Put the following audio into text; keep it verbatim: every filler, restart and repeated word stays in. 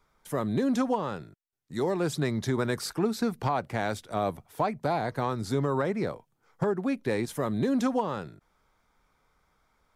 From noon to one, you're listening to an exclusive podcast of Fight Back on Zoomer Radio. Heard weekdays from noon to one.